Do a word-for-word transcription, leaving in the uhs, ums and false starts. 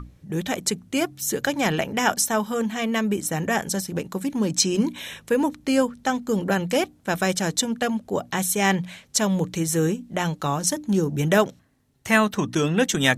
đối thoại trực tiếp giữa các nhà lãnh đạo sau hơn hai năm bị gián đoạn do dịch bệnh covid mười chín với mục tiêu tăng cường đoàn kết và vai trò trung tâm của a sê an trong một thế giới đang có rất nhiều biến động. Theo Thủ tướng nước chủ nhà